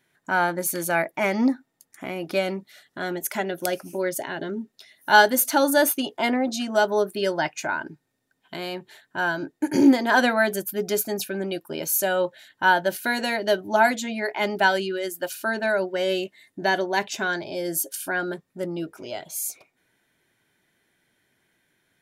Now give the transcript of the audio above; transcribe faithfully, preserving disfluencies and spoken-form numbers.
Uh, this is our N. Again, um, it's kind of like Bohr's atom. Uh, this tells us the energy level of the electron. Okay? Um, in other words, it's the distance from the nucleus. So uh, the further, the larger your N value is, the further away that electron is from the nucleus.